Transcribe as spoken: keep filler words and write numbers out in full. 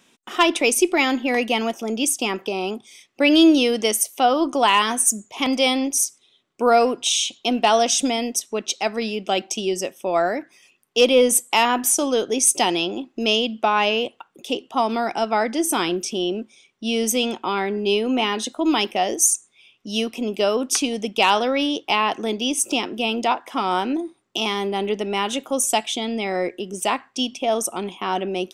Hi, Tracy Brown here again with Lindy Stamp Gang, bringing you this faux glass pendant, brooch, embellishment, whichever you'd like to use it for. It is absolutely stunning, made by Kate Palmer of our design team using our new magical micas. You can go to the gallery at lindy stamp gang dot com, and under the magical section there are exact details on how to make